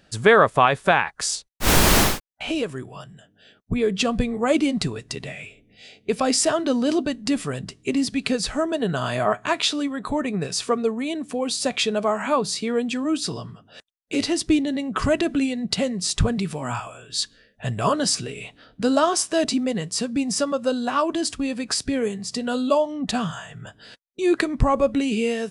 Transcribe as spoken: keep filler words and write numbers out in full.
Verify facts. Hey everyone, we are jumping right into it today. If I sound a little bit different, it is because Herman and I are actually recording this from the reinforced section of our house here in Jerusalem. It has been an incredibly intense twenty-four hours, and honestly, the last thirty minutes have been some of the loudest we have experienced in a long time. You can probably hear